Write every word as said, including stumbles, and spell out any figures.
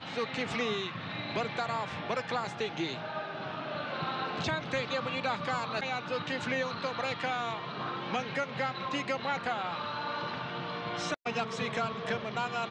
Zulkifli bertaraf berkelas tinggi. Cantik dia menyudahkan Zulkifli untuk mereka menggenggam tiga mata. Menyaksikan kemenangan